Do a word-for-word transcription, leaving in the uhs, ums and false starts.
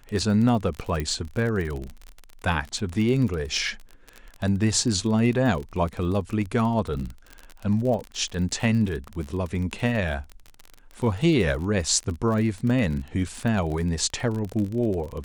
is another place of burial, that of the English, and this is laid out like a lovely garden, and watched and tended with loving care. For here rest the brave men who fell in this terrible war of